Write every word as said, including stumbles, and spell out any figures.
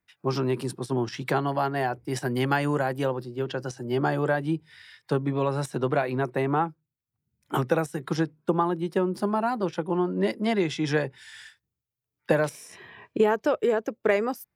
možno nejakým spôsobom šikanované a tie sa nemajú radi, alebo tie dievčatá sa nemajú radi. To by bola zase dobrá iná téma. Ale teraz akože to malé dieťa, on sa má rádo, však ono ne, nerieši, že teraz... Ja to, ja to premostím